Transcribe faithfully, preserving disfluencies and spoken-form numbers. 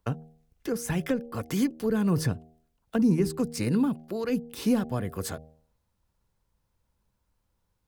त्यो साइकल कति पुरानो छ अनि यसको चेनमा पुरै खिया परेको छ।